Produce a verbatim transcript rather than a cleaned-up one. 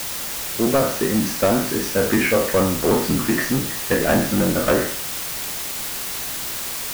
Oberste Instanz ist der Bischof von Bozen-Brixen, der die einzelnen Bereiche